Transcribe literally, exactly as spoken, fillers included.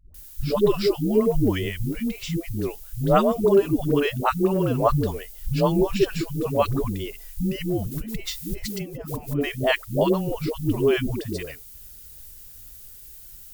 সতেরোশো উননব্বই এ ব্রিটিশ মিত্র ট্রাভাঙ্কোরের উপরে আক্রমণের মাধ্যমে সংঘর্ষের সূত্রপাত ঘটিয়ে টিপু ব্রিটিশ ইস্ট ইন্ডিয়া কোম্পানির এক অদম্য শত্রু হয়ে উঠেছিলেন।